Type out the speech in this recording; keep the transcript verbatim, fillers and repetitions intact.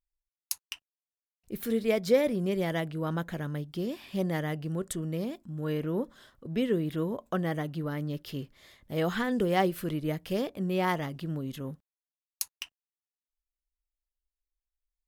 Iburi rĩa Njeri nĩ rĩa rangi wa makara maingĩ, hena rangi mũtune, mwerũ, mbirũirũ ona rangi wa nyeki. Nayo handũ ya iburi rĩake nĩ ya rangi mũirũ.